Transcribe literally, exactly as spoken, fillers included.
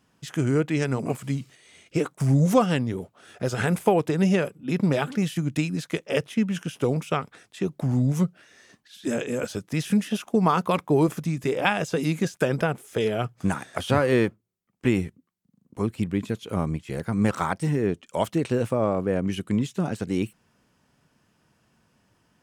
I skal høre det her nummer, fordi her groover han jo. Altså, han får denne her lidt mærkelige, psykedeliske, atypiske Stones-sang til at groove. Ja, altså, det synes jeg sgu meget godt gået, fordi det er altså ikke standard fare. Nej, og så øh, blev både Keith Richards og Mick Jagger med rette øh, ofte erklæret for at være misogynister. Altså, det er ikke